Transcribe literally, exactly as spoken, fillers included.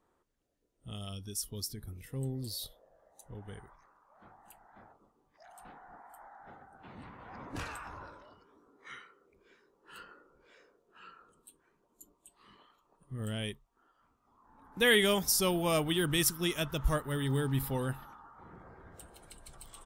Uh, this was the controls. Oh baby. Alright. There you go. So uh, we are basically at the part where we were before.